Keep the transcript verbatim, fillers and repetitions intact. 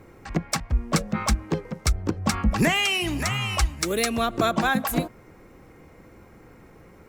Name, name. Mure mwa papati.